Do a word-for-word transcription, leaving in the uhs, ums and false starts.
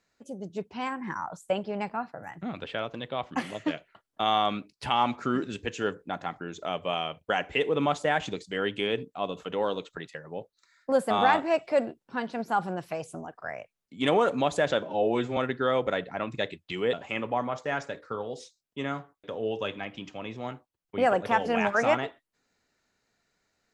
To the Japan house. Thank you, Nick Offerman. Oh, the shout out to Nick Offerman. Love that. Um, Tom Cruise. There's a picture of not Tom Cruise of uh, Brad Pitt with a mustache. He looks very good. Although the fedora looks pretty terrible. Listen, uh, Brad Pitt could punch himself in the face and look great. You know what mustache I've always wanted to grow, but I, I don't think I could do it. A handlebar mustache that curls. You know, the old like nineteen twenties one. Yeah, like Captain Morgan. On it.